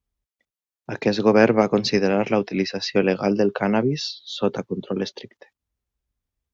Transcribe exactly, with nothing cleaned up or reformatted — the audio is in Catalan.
Aquest govern va considerar la utilització legal del cànnabis sota control estricte.